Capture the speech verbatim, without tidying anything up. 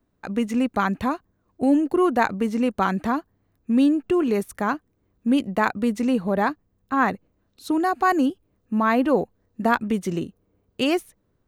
ᱵᱤᱡᱽᱞᱤ ᱯᱟᱱᱛᱷᱟ, ᱩᱢᱠᱨᱩ ᱫᱟᱜᱵᱤᱡᱽᱞᱤ ᱯᱟᱱᱛᱷᱟ, ᱢᱤᱱᱴᱩ ᱞᱮᱥᱠᱟ ᱢᱤᱫ ᱫᱟᱜᱵᱤᱡᱽᱞᱤ ᱦᱚᱨᱟ ᱟᱨ ᱥᱩᱱᱟᱯᱟᱱᱤ ᱢᱟᱭᱨᱚ ᱫᱟᱜᱵᱤᱡᱽᱞᱤ (ᱮᱥ)